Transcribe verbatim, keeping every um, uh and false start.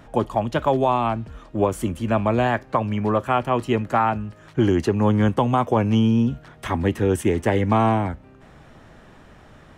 กฎของจักรวาลว่าสิ่งที่นำมาแลกต้องมีมูลค่าเท่าเทียมกันหรือจำนวนเงินต้องมากกว่านี้ทำให้เธอเสียใจมาก